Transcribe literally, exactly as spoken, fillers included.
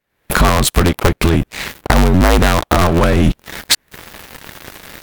cars pretty quickly, and we made our, our way